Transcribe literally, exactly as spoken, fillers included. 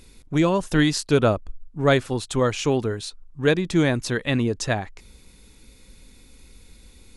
We all three stood up, rifles to our shoulders, ready to answer any attack.